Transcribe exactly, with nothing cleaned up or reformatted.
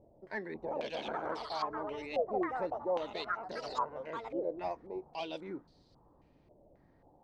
angry Dad. I'm angry at you because you're a bitch. You didn't love me. I love you.